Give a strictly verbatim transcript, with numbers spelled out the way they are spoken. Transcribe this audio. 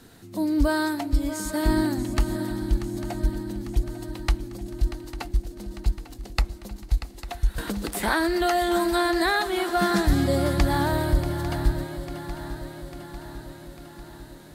Um banho de sana, uthando elunganami bandela.